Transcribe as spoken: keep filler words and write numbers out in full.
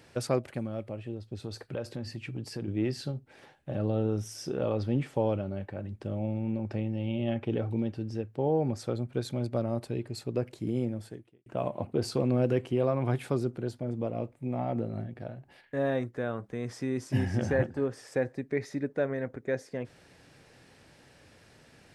Engraçado porque a maior parte das pessoas que prestam esse tipo de serviço, elas, elas vêm de fora, né, cara? Então não tem nem aquele argumento de dizer, pô, mas faz um preço mais barato aí que eu sou daqui, não sei o que e tal. A pessoa não é daqui, ela não vai te fazer preço mais barato, nada, né, cara? É, então, tem esse, esse, esse certo, esse certo empecilho também, né? Porque assim,